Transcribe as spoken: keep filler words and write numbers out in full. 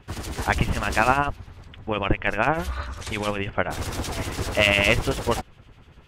Aquí se me acaba. Vuelvo a recargar y vuelvo a disparar. Eh, esto es por